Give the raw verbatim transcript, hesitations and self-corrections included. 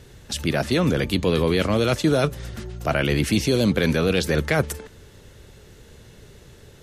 aspiración del equipo de gobierno de la ciudad para el edificio de emprendedores del C A T.